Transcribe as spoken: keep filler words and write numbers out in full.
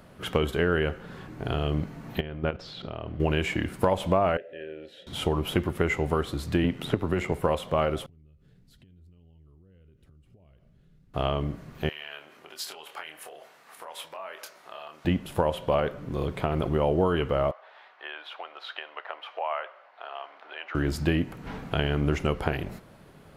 exposed area, um, and that's um, one issue. Frostbite is sort of superficial versus deep. Superficial frostbite is when the skin is no longer red, it turns white, um, and but it still is painful. Frostbite, um, deep frostbite, the kind that we all worry about, is when the skin becomes white, um, the injury is deep, and there's no pain.